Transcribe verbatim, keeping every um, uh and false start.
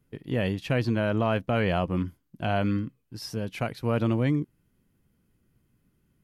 Yeah, you've chosen a live Bowie album. Um, this uh, track's Word on a Wing.